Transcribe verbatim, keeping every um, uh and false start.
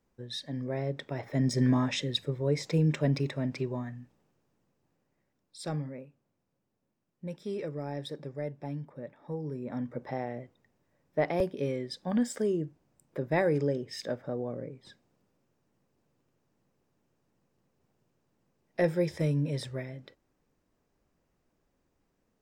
And read by Fens and Marshes for Voice Team twenty twenty-one. Summary. Nikki arrives at the Red Banquet wholly unprepared. The egg is, honestly, the very least of her worries. Everything is red.